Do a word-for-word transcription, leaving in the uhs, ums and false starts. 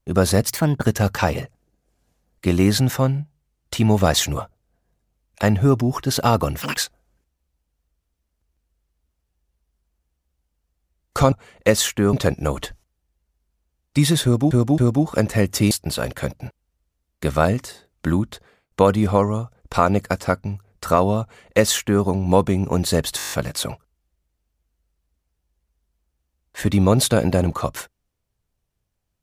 Übersetzt von Britta Keil. Gelesen von Timo Weißschnur. Ein Hörbuch des Argon Verlags. Con es Content Note. Dieses Hörbuch, Hörbuch, Hörbuch enthält Themen sein könnten: Gewalt, Blut, Body Horror, Panikattacken, Trauer, Essstörung, Mobbing und Selbstverletzung. Für die Monster in deinem Kopf.